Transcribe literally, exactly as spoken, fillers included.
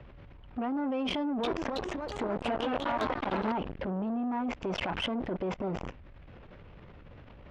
Renovation works will carry out at night to minimize disruption to business.